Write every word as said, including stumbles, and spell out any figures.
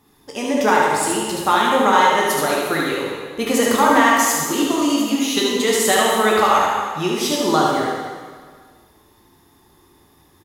in the driver's seat to find a ride that's right for you. Because at CarMax, we believe you shouldn't just settle for a car. You should love your